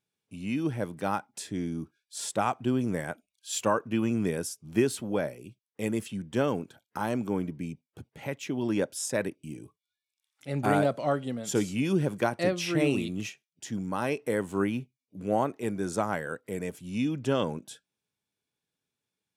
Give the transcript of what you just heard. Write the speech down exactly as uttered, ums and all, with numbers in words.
you have got to stop doing that, start doing this, this way. And if you don't, I'm going to be perpetually upset at you. And bring uh, up arguments. So you have got to change week. to my every want and desire. And if you don't,